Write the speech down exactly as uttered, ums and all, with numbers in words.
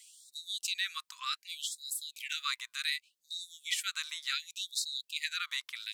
ಯೋಚನೆ ಮತ್ತು ಆತ್ಮವಿಶ್ವಾಸ ದೃಢವಾಗಿದ್ದರೆ ನೀವು ವಿಶ್ವದಲ್ಲಿ ಯಾವುದೇ ವಿಷಯಕ್ಕೆ ಹೆದರಬೇಕಿಲ್ಲ.